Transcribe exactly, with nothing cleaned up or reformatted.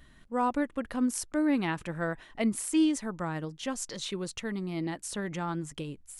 Robert would come spurring after her and seize her bridle just as she was turning in at Sir John's gates.